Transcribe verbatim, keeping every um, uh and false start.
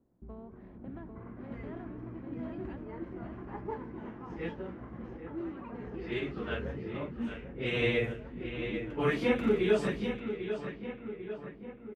Es más, me da lo mismo que me diga ¿cierto? Sí, totalmente, sí. Eh, eh, por ejemplo, que yo sé ejemplo, que yo sé ejemplo, que yo sé ejemplo.